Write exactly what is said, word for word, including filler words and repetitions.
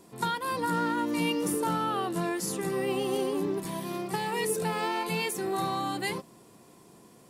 On a loving summer stream, her spell is woven.